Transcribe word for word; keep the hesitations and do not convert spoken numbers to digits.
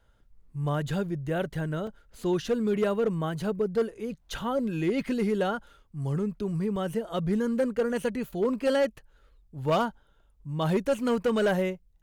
माझ्या विद्यार्थ्यानं सोशल मीडियावर माझ्याबद्दल एक छान लेख लिहिला म्हणून तुम्ही माझे अभिनंदन करण्यासाठी फोन केलायत? व्वा, माहीतच नव्हतं मला हे.